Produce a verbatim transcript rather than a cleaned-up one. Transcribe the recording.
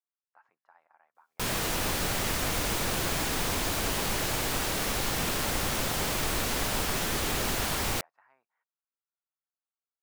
ตัดสินใจอะไรบางอย่างอยากจะให้